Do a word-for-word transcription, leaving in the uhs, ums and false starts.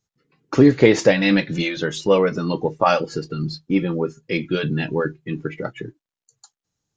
ClearCase dynamic views are slower than local file systems, even with a good network infrastructure.